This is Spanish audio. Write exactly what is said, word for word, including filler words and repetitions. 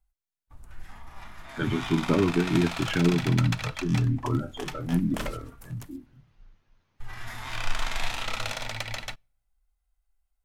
El resultado quedaría sellado con la anotación de Nicolás Otamendi para la Argentina.